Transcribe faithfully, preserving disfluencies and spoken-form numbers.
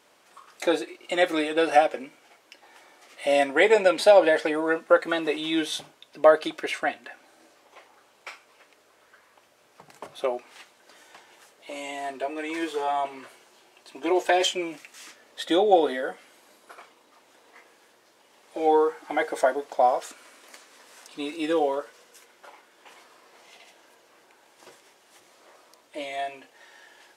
because inevitably it does happen. And Radon themselves actually re recommend that you use the Barkeeper's Friend. So, and I'm going to use um, some good old-fashioned steel wool here, or a microfiber cloth. You need either or. And